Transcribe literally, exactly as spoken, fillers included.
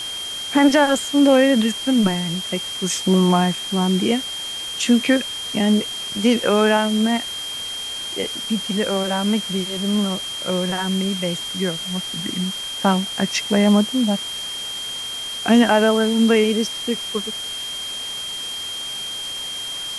Bence aslında öyle düşünme yani tek kuşluğum var falan diye. Çünkü yani dil öğrenme, e, bir dili öğrenmek diğerini öğrenmeyi besliyor. Nasıl diyeyim? Tam açıklayamadım da. Hani aralarında ilişki kurup